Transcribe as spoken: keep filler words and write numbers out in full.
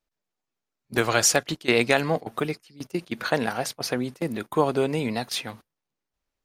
devrait s'appliquer également aux collectivités qui prennent la responsabilité de coordonner une action.